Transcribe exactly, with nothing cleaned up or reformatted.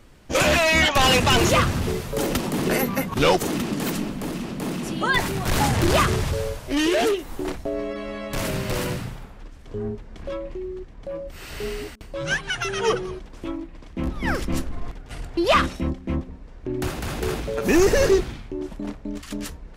把你放下。Nope。呀！嗯。呀！